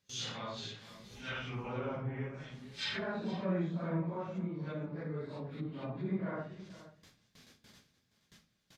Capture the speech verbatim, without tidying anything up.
Świat z kolei zostają kośćmi względem tego, że są wśród na